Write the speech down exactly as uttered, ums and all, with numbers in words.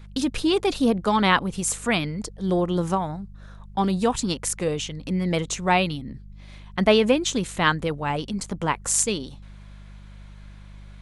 It appeared that he had gone out with his friend, Lord Lavant, on a yachting excursion in the Mediterranean, and they eventually found their way into the Black Sea.